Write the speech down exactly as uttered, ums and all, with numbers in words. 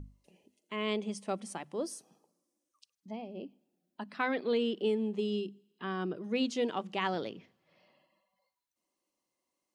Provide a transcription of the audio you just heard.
and his twelve disciples, they are currently in the um, region of Galilee.